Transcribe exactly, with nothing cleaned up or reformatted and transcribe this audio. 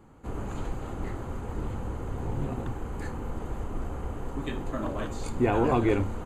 We can turn the lights. Yeah, well, I'll get them.